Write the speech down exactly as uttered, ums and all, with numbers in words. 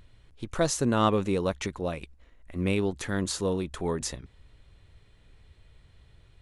He pressed the knob of the electric light, and Mabel turned slowly towards him.